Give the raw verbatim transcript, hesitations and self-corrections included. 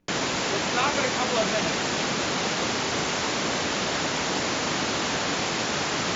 It's not been a couple of minutes.